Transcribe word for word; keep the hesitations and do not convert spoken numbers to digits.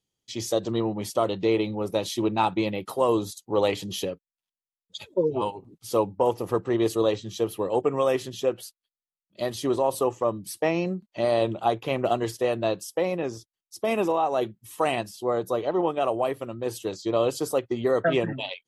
she said to me when we started dating was that she would not be in a closed relationship. So, so both of her previous relationships were open relationships. And she was also from Spain. And I came to understand that Spain is Spain is a lot like France, where it's like everyone got a wife and a mistress. You know, it's just like the European way.